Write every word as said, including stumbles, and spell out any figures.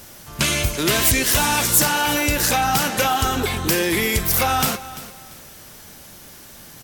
לפיכך צריך האדם להתחבר